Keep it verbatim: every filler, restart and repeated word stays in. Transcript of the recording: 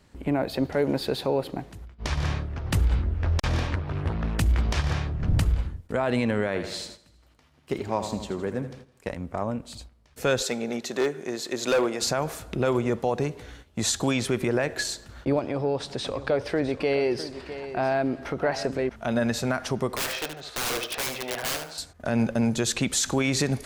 You know, it's improving us as horsemen. Riding in a race, get your horse into a rhythm, get him balanced. First thing you need to do is, is lower yourself, lower your body, you squeeze with your legs. You want your horse to sort of go through the gears um, progressively. And then it's a natural progression as far as changing your hands, and, and just keep squeezing.